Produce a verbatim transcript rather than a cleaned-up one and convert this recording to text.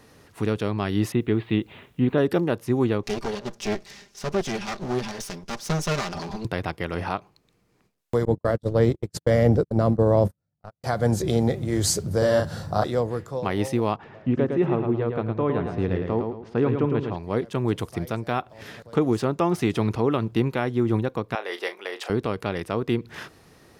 副酋長邁爾斯表示，預計今日只會有幾個人入住，首批住客會係乘搭新西蘭航空抵達嘅旅客。We will gradually expand the number of cabins in use there. You'll recall. 邁爾斯話：預計之後會有更多人士嚟到，使用中嘅床位將會逐漸增加。佢回想當時仲討論點解要用一個隔離營嚟取代隔離酒店。